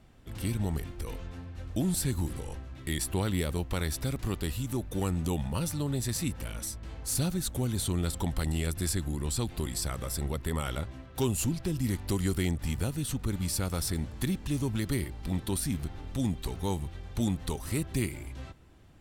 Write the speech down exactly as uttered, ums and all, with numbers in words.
En cualquier momento, un seguro es tu aliado para estar protegido cuando más lo necesitas. ¿Sabes cuáles son las compañías de seguros autorizadas en Guatemala? Consulta el directorio de entidades supervisadas en doble u doble u doble u punto s i v punto gov punto g t.